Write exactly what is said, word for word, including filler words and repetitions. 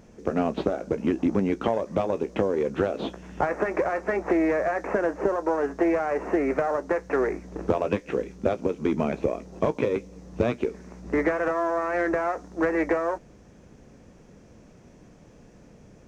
pronounce that, but you, when you call it valedictory address. I think I think the uh, accented syllable is D I C, valedictory. Valedictory. That must be my thought. Okay, thank you. You got it all ironed out, ready to go?